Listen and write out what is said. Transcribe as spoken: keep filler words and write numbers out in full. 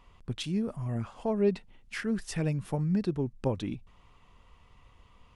But you are a horrid, truth-telling, formidable body.